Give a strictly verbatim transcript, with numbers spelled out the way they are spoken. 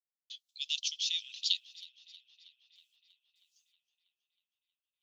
O kadar çok şey var ki.